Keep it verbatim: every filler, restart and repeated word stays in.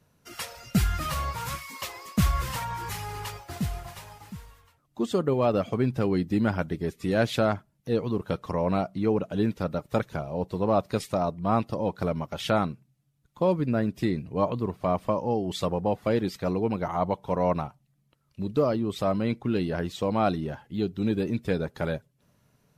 ku soo dhawaada xubinta weydiimaha dhageystayaasha ee cudurka corona iyo warcelinta dhakhtarka oo toddobaad kasta aad maanta oo kala maqashaan. covid nineteen waa cudur faafa oo uu sababo fayraska lagu magacaabo corona. muddo ayuu saameyn ku leeyahay Soomaaliya iyo dunida inteeda kale.